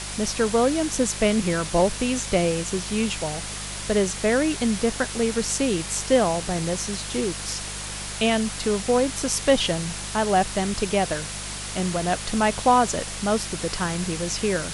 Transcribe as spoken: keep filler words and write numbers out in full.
Mister Williams has been here both these days as usual, but is very indifferently received still by Missus Jukes, and to avoid suspicion I left them together, and went up to my closet most of the time he was here.